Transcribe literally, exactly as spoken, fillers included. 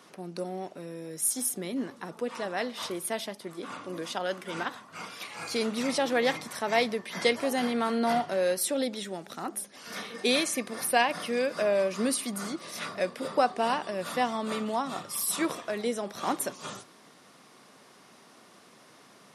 pendant euh, six semaines à Pointe-Laval chez Sache Atelier, donc de Charlotte Grimard, qui est une bijoutière joaillière qui travaille depuis quelques années maintenant euh, sur les bijoux empreintes. Et c'est pour ça que euh, je me suis dit euh, pourquoi pas euh, faire un mémoire sur les empreintes.